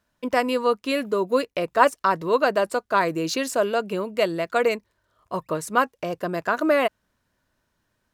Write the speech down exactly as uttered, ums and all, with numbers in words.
Client आनी वकील दोगूय एकाच आदवोगादाचो कायदेशीर सल्लो घेवंक गेल्लेकडेन अकस्मात एकामेकांक मेळ्ळे.